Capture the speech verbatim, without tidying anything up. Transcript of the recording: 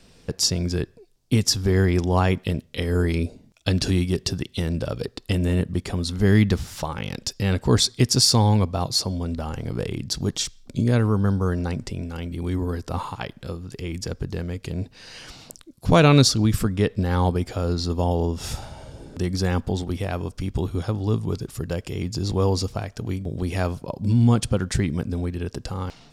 that sings it, it's very light and airy until you get to the end of it. And then it becomes very defiant. And of course, it's a song about someone dying of AIDS, which you got to remember in nineteen ninety, we were at the height of the AIDS epidemic. And quite honestly, we forget now because of all of the examples we have of people who have lived with it for decades, as well as the fact that we we have much better treatment than we did at the time.